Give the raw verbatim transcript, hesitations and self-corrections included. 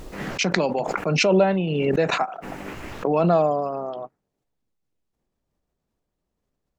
بشكل او باخر، فان شاء الله يعني ده يتحقق. وانا